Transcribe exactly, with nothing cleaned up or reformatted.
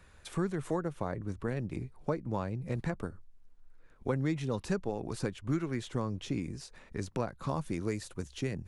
It's further fortified with brandy, white wine, and pepper. One regional tipple with such brutally strong cheese is black coffee laced with gin.